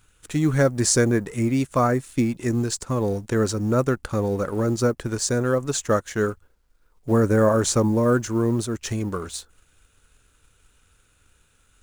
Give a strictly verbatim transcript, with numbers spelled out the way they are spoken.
After you have descended eighty-five feet in this tunnel, there is another tunnel that runs up to the center of the structure where there are some large rooms or chambers.